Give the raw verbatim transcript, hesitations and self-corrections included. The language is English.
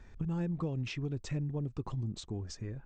When I am gone, she will attend one of the convent schools here.